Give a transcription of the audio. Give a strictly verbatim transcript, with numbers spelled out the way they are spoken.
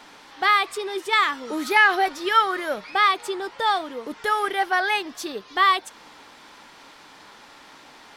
Bate no jarro. O jarro é de ouro. Bate no touro. O touro é valente. Bate.